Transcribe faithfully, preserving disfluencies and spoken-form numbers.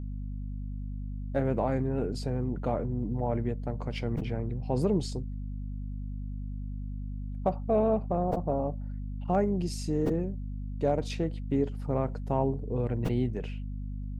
Evet, aynı senin ga- mağlubiyetten kaçamayacağın gibi. Hazır mısın? Ha ha ha ha. Hangisi gerçek bir fraktal örneğidir?